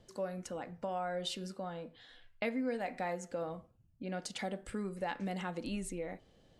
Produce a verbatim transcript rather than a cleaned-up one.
Going to like bars, she was going everywhere that guys go, you know, to try to prove that men have it easier.